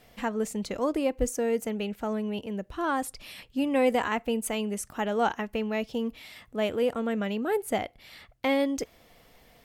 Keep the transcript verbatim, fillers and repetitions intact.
have listened to all the episodes and been following me in the past, you know that I've been saying this quite a lot. I've been working lately on my money mindset. And